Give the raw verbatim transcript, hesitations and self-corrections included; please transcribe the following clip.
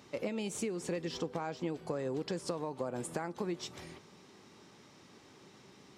Emisiju u središtu pažnje u kojoj je učestvovao Goran Stanković